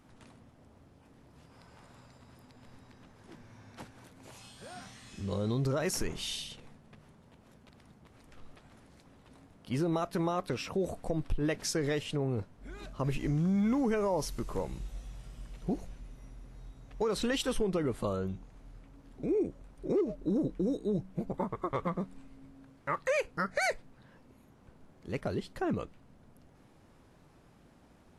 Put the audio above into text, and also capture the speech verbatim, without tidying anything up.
neununddreißig. Diese mathematisch hochkomplexe Rechnung habe ich im Nu herausbekommen. Huch. Oh, das Licht ist runtergefallen. Uh, uh, uh, uh, uh. Lecker Lichtkeimer.